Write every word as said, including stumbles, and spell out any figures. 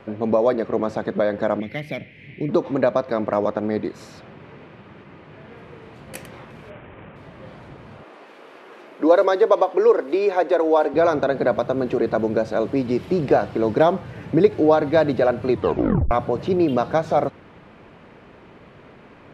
dan membawanya ke Rumah Sakit Bayangkara Makassar untuk mendapatkan perawatan medis. Dua remaja babak belur dihajar warga lantaran kedapatan mencuri tabung gas L P G tiga kilogram milik warga di Jalan Pelito, Rapocini, Makassar.